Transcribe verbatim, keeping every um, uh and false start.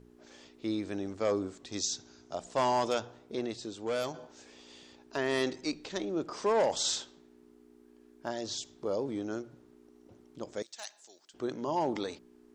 He even involved his uh, father in it as well. And it came across as, well, you know, not very tactful, to put it mildly.